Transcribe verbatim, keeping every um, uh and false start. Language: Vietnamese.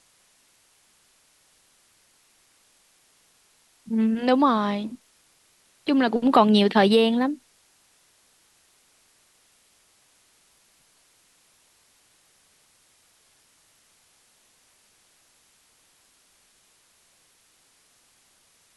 Ừ, đúng rồi, chung là cũng còn nhiều thời gian lắm.